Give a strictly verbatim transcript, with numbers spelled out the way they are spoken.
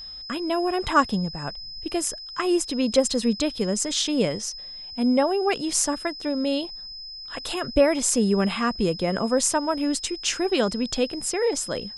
I know what I'm talking about, because I used to be just as ridiculous as she is. And knowing what you suffered through me, I can't bear to see you unhappy again over someone who's too trivial to be taken seriously.